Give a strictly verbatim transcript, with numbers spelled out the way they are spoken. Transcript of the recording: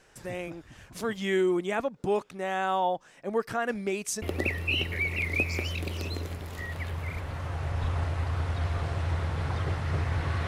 thing for you, and you have a book now, and we're kind of mates. And